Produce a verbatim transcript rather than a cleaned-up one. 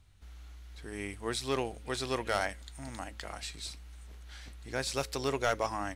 Three. Where's the little? Where's the little guy? Oh my gosh, he's. You guys left the little guy behind.